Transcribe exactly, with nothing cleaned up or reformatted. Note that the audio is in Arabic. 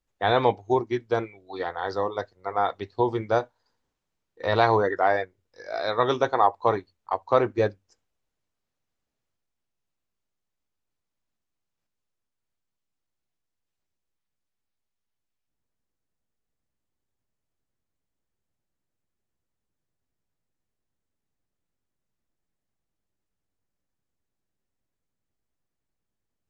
يعني انا مبهور جدا، ويعني عايز اقول لك ان انا بيتهوفن ده، يا لهوي يا جدعان، الراجل ده كان عبقري، عبقري بجد.